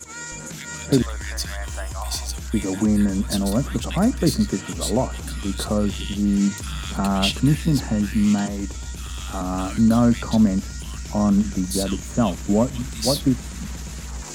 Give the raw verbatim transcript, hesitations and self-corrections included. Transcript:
It is a win and, and all that, but I actually think this is a loss because the uh, Commission has made uh, no comment on the jab itself. What what this